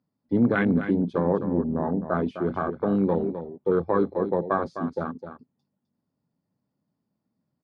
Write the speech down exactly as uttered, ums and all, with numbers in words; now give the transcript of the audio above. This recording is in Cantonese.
點解唔變咗元朗大樹下公路對開嗰個巴士站？